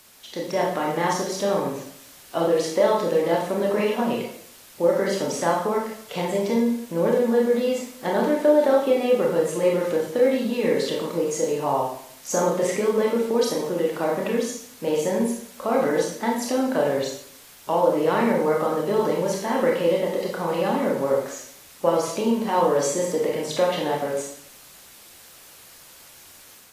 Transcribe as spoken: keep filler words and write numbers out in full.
to death by massive stones. Others fell to their death from the great height. Workers from Southwark, Kensington, Northern Liberties, and other Philadelphia neighborhoods labored for thirty years to complete City Hall. Some of the skilled labor force included carpenters, masons, carvers, and stonecutters. All of the ironwork on the building was fabricated at the Tacony Iron Works, while steam power assisted the construction efforts.